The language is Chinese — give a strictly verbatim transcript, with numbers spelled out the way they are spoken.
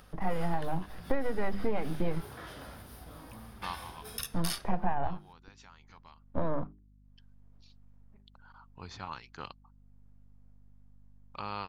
太厉害了！对对对，是眼镜。好好好。嗯，太快了。我再想一个吧。嗯。我想一个。呃。